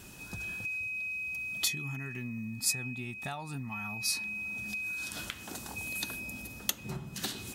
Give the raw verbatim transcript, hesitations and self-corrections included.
two hundred seventy-eight thousand miles.